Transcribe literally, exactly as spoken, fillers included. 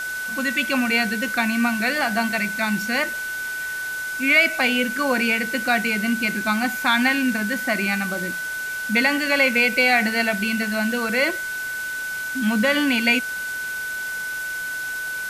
புதுப்பிக்க முடியாதது கனிமங்கள், அதான் கரெக்ட் ஆன்சர். இழைப்பயிருக்கு ஒரு எடுத்துக்காட்டு எதுன்னு கேட்டிருக்காங்க. சணல்ன்றது சரியான பதில். விலங்குகளை வேட்டையாடுதல் அப்படின்றது வந்து ஒரு முதல் நிலை